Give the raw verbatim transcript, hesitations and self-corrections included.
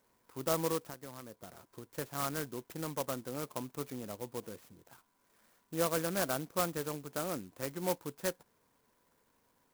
부담으로 작용함에 따라 부채 상한을 높이는 법안 등을 검토 중이라고 보도했습니다. 이와 관련해 란프한 재정부장은 대규모 부채